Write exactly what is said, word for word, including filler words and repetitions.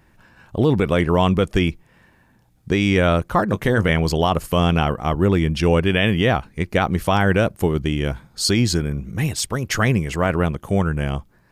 a little bit later on. But the the uh, Cardinal Caravan was a lot of fun. I, I really enjoyed it, and yeah, it got me fired up for the uh, season. And man, spring training is right around the corner now.